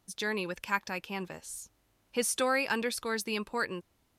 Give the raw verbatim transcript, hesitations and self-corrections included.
journey with Cacti Canvas. His story underscores the importance